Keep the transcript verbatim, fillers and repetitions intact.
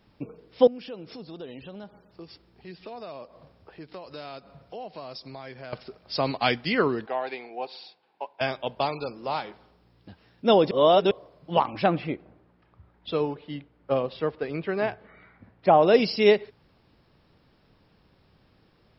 丰盛富足的人生呢？ So he thought out, he thought that all of us might have some idea regarding what's an abundant life. 那我就到网上去。So he uh, surfed the internet. 找了一些